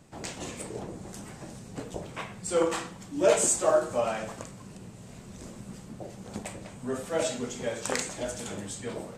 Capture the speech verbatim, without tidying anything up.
So let's start by refreshing what you guys just tested in your skill quiz.